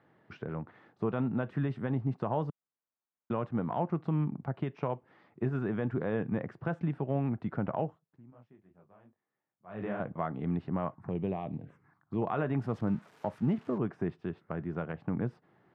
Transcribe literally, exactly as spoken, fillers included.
Stellung. So, dann natürlich, wenn ich nicht zu Hause bin, Leute mit dem Auto zum Paketshop, ist es eventuell eine Expresslieferung, die könnte auch klimaschädlicher sein, weil der Wagen eben nicht immer voll beladen ist. So, allerdings, was man oft nicht berücksichtigt bei dieser Rechnung ist,